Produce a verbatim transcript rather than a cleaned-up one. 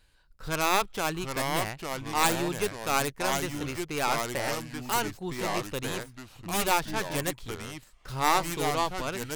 खराब चाल्ली कन्नै आयोजत कार्यक्रम दे सरिस्ते आस्तै हर कुसै दी तरीफ निराशाजनक ही, खास तौरा पर